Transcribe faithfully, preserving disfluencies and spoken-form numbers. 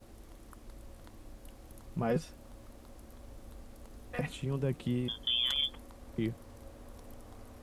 Mas pertinho daqui.